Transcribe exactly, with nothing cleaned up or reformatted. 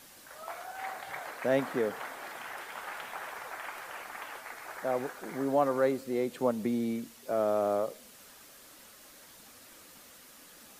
Thank you. Uh, we want to raise the H one B uh,